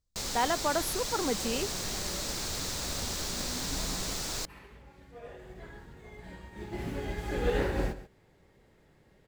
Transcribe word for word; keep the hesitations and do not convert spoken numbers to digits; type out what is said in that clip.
தல படம் சூப்பர் மச்சி.